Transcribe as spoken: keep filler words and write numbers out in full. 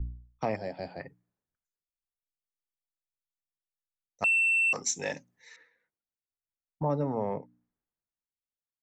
はいはいはいはい。なんですね。まあでも、